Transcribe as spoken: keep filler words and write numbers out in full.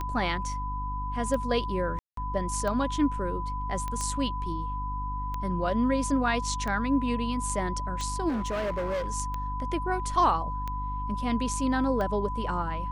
plant has of late years been so much improved as the sweet pea, and one reason why its charming beauty and scent are so enjoyable is that they grow tall and can be seen on a level with the eye.